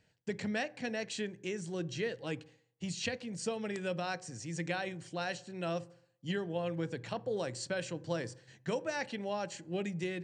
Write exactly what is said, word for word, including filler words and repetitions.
The Kmet connection is legit. Like, he's checking so many of the boxes. He's a guy who flashed enough year one with a couple like special plays. Go back and watch what he did